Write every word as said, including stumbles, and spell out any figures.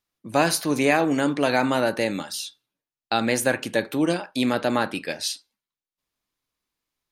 Va estudiar una ampla gamma de temes, a més d'arquitectura i matemàtiques.